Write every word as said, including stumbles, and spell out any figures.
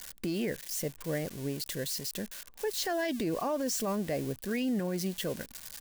"Dear," said poor Aunt Louise to her sister, "what shall I do all this long day with three noisy children?"